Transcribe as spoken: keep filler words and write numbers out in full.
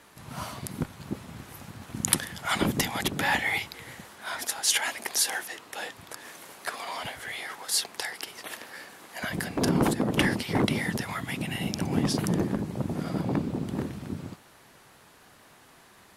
I don't have too much battery, so I was trying to conserve it, but going on over here was some turkeys, and I couldn't tell if they were turkey or deer. They weren't making any noise.